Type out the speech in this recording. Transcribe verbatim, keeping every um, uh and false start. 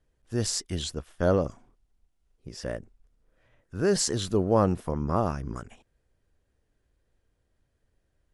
"This is the fellow," he said. "This is the one for my money."